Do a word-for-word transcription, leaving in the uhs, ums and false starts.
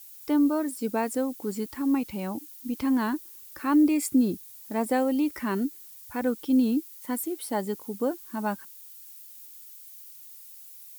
September जिबाजौ गुजिथाम मायथाइयाव, बिथाङा खानदेशनि राजाअली खान फारूकीनि सासे फिसाजोखौबो हाबा खालामदोंमोन।